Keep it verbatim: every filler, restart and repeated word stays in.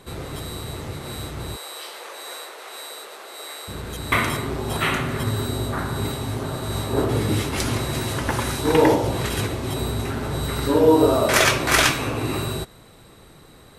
そうだ。